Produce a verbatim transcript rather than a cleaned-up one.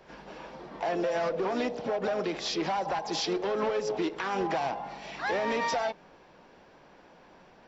And uh, the only problem that she has that she always be anger. Anytime